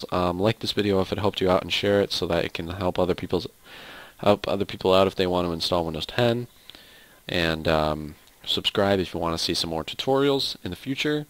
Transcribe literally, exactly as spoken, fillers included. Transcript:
Um, like this video if it helped you out and share it so that it can help other people's help other people out if they want to install Windows ten. And um, subscribe if you want to see some more tutorials in the future.